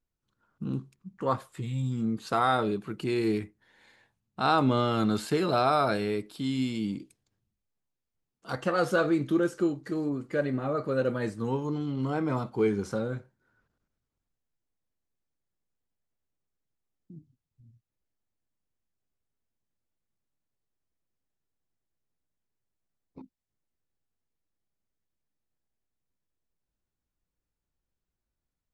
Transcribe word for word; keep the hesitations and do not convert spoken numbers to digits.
Não tô afim, sabe? Porque, ah, mano, sei lá, é que aquelas aventuras que eu, que eu, que eu animava quando era mais novo não, não é a mesma coisa, sabe?